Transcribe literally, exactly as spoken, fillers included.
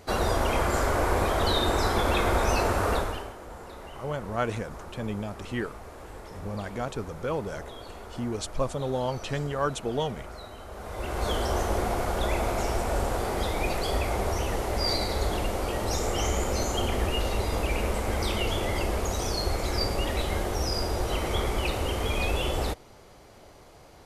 I went right ahead, pretending not to hear. And when I got to the bell deck, he was puffing along ten yards below me.